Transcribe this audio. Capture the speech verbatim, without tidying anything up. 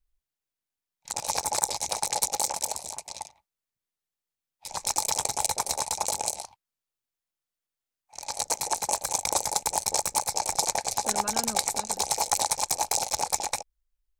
Tu hermano no para.